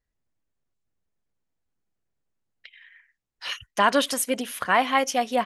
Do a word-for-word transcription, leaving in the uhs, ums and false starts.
Dadurch, dass wir die Freiheit ja hier